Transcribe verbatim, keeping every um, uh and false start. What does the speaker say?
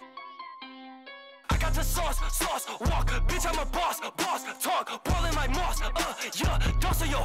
I got the sauce, sauce, walk, bitch I'm a boss, boss, talk, ballin' like Moss, uh, yeah, dance on your